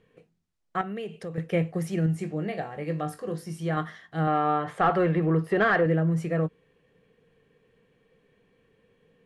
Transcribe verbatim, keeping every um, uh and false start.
Ammetto, perché è così, non si può negare, che Vasco Rossi sia eh, stato il rivoluzionario della musica rock.